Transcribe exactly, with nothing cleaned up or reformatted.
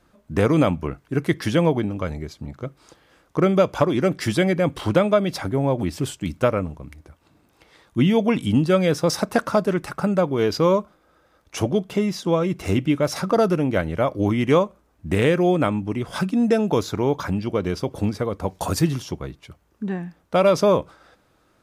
내로남불 이렇게 규정하고 있는 거 아니겠습니까? 그러면 바로 이런 규정에 대한 부담감이 작용하고 있을 수도 있다라는 겁니다. 의혹을 인정해서 사퇴 카드를 택한다고 해서 조국 케이스와의 대비가 사그라드는 게 아니라 오히려 내로남불이 확인된 것으로 간주가 돼서 공세가 더 거세질 수가 있죠. 네. 따라서